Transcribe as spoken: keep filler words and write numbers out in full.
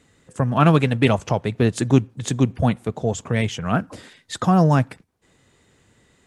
from, I know we're getting a bit off topic, but it's a good, it's a good point for course creation, right? It's kind of like